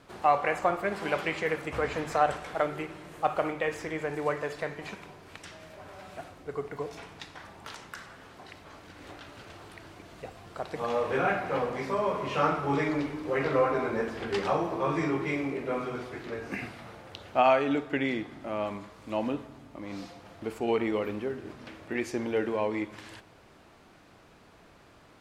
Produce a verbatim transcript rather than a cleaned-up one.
uh, press conference. We'll appreciate if the questions are around the upcoming test series and the World Test Championship. Yeah, we're good to go. Yeah, Karthik. Uh, Virat, uh, we saw Ishant bowling quite a lot in the nets today. How how's he looking in terms of his fitness? Uh, he looked pretty um, normal. I mean, before he got injured, pretty similar to how he